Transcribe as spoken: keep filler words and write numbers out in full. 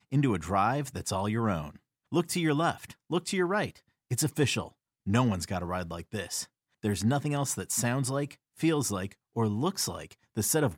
into a drive that's all your own. Look to your left. Look to your right. It's official. No one's got a ride like this. There's nothing else that sounds like, feels like, or looks like the set of